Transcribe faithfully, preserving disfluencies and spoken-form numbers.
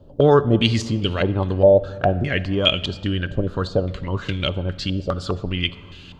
Or maybe he's seen the writing on the wall and the idea of just doing a twenty-four seven promotion of N F Ts on a social media